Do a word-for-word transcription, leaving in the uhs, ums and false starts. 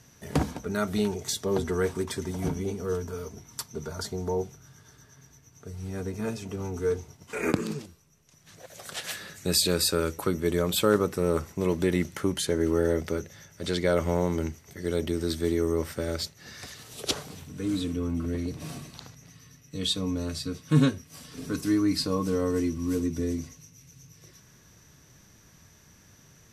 but not being exposed directly to the U V or the, the basking bulb. But yeah, the guys are doing good. That's just a quick video. I'm sorry about the little bitty poops everywhere, but I just got home and figured I'd do this video real fast. The babies are doing great. They're so massive. For three weeks old, they're already really big.